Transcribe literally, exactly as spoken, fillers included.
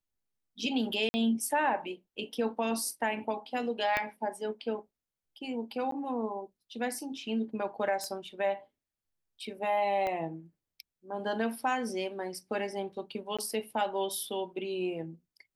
de ninguém, sabe? E que eu posso estar em qualquer lugar, fazer o que eu, que, o que eu estiver sentindo, que meu coração tiver, tiver mandando eu fazer. Mas, por exemplo, o que você falou sobre